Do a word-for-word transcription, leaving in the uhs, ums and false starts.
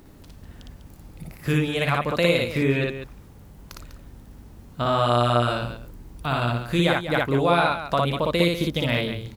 คืออย่างนี้นะครับโปเต้คือเอ่ออ่าคืออยากอยากรู้ว่าตอนนี้โปเต้คิดยังไง